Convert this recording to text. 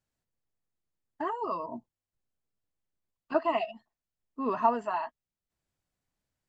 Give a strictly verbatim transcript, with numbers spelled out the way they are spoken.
Oh, okay. Ooh, how was that?